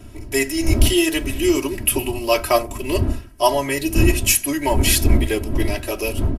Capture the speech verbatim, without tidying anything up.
Dediğin iki yeri biliyorum. Tulum'la Cancun'u. Ama Merida'yı hiç duymamıştım bile bugüne kadar.